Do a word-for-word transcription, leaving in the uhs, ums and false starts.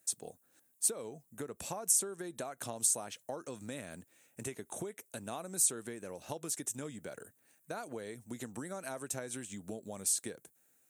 So go to podsurvey.com slash art of man and take a quick anonymous survey that will help us get to know you better. That way we can bring on advertisers you won't want to skip.